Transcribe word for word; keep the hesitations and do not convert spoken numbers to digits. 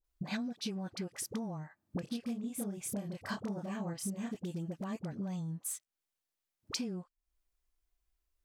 how much you want to explore, but you can easily spend a couple of hours navigating the vibrant lanes. two.